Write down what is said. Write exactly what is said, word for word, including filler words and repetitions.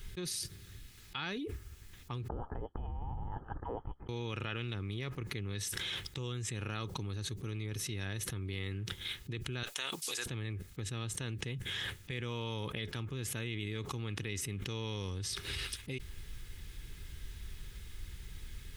hay, aunque raro en la mía porque no es todo encerrado como esas super universidades también de plata, pues también cuesta bastante, pero el campus está dividido como entre distintos